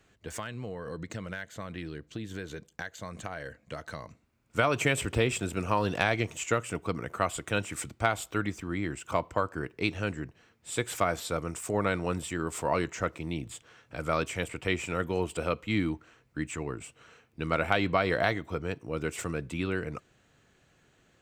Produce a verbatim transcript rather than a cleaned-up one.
To find more or become an Axon dealer, please visit axon tire dot com. Valley Transportation has been hauling ag and construction equipment across the country for the past thirty-three years. Call Parker at eight hundred, six five seven, four nine one zero for all your trucking needs. At Valley Transportation, our goal is to help you reach yours. No matter how you buy your ag equipment, whether it's from a dealer, an